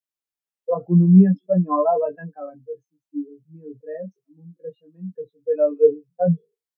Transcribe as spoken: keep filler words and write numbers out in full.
L'economia espanyola va tancar l'exercici dos mil tres amb un creixement que supera els registrats